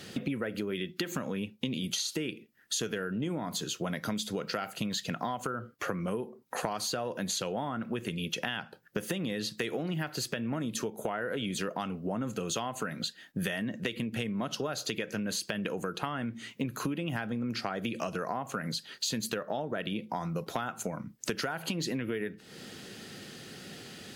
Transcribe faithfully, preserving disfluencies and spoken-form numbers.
might be regulated differently in each state. So there are nuances when it comes to what DraftKings can offer, promote, cross-sell, and so on within each app. The thing is, they only have to spend money to acquire a user on one of those offerings. Then they can pay much less to get them to spend over time, including having them try the other offerings, since they're already on the platform. The DraftKings integrated